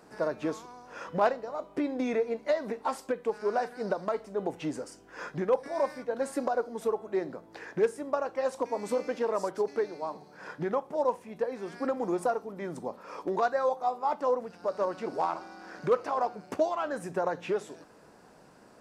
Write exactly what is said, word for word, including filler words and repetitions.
Jesus. Pindire in every aspect of your life in the mighty name of Jesus. Do not profita nesimbara kumusoro kudenga. Nesimbara kaesko pa musoro pechera machopenyu wangu. Do not profita izo sikune mundu wesari kundinzwa. Ungade wakavata uri muchipataro chirwara. Ndotaura kupora nezita ra Jesu.